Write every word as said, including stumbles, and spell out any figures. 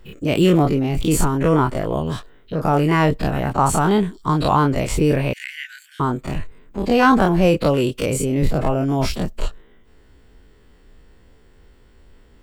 ja ilmoitti meidät kisaan Donatellolla, joka oli näyttävä ja tasainen, antoi anteeksi virheitä Hunter, mutta ei antanut heittoliikkeisiin yhtä paljon nostetta.